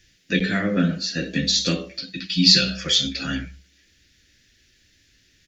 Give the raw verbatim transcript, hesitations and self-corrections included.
The caravans had been stopped at Giza for some time.